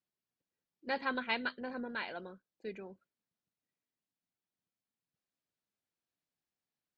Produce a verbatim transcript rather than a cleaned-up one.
那他们还买？那他们买了吗？最终